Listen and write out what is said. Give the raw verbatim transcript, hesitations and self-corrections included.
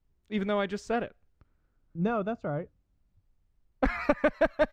Even though I just said it. No, that's right.